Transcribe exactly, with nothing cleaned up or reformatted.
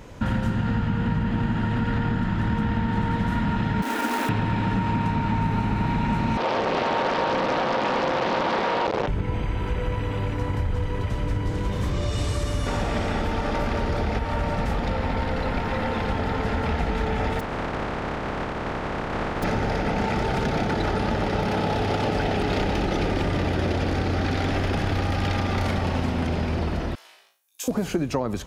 Talk us through the driver's